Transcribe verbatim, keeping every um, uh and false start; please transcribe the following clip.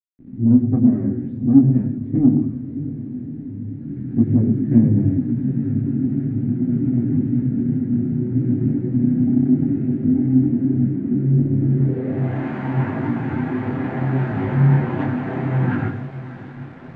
Most of ours don't have two, which is kind of nice.